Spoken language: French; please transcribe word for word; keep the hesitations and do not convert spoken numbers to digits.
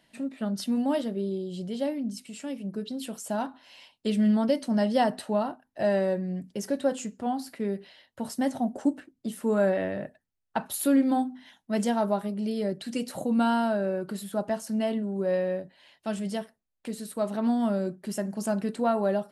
Depuis un petit moment et j'avais j'ai déjà eu une discussion avec une copine sur ça et je me demandais ton avis à toi. Hem, est-ce que toi tu penses que pour se mettre en couple, il faut, heu, absolument, on va dire, avoir réglé, heu, tous tes traumas, heu, que ce soit personnel ou, heu, enfin je veux dire que ce soit vraiment, heu, que ça ne concerne que toi ou alors